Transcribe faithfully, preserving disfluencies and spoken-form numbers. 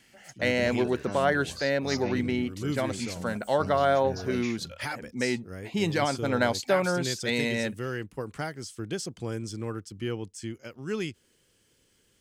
And we're with the Byers family, where we meet Jonathan's friend Argyle, who's habits, made right? he and Jonathan and so, are now like, stoners. And I think it's a very important practice for disciplines in order to be able to really